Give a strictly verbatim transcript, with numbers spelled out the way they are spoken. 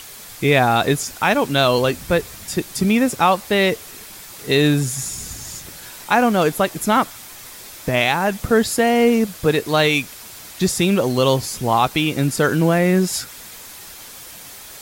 Yeah, it's I don't know, like, but to to me this outfit is I don't know, it's like it's not bad per se, but it like just seemed a little sloppy in certain ways.